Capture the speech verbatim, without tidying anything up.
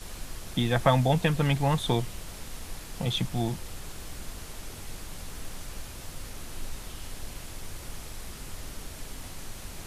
E já faz um bom tempo também que lançou. Mas tipo...